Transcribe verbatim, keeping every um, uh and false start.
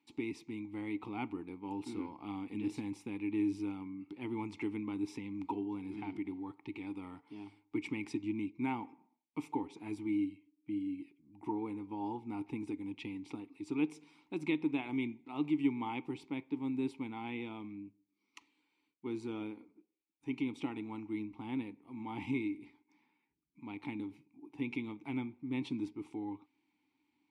space being very collaborative also, mm-hmm. uh, in it the is. sense that it is um, everyone's driven by the same goal and is mm-hmm. happy to work together, yeah. which makes it unique. Now, of course, as we we grow and evolve, now things are going to change slightly. So let's let's get to that. I mean, I'll give you my perspective on this. When I um, was uh, thinking of starting One Green Planet, my my kind of thinking of, and I've mentioned this before,